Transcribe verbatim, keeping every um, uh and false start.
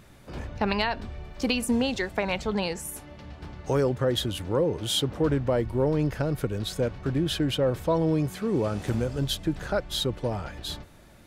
Coming up, today's major financial news. Oil prices rose, supported by growing confidence that producers are following through on commitments to cut supplies.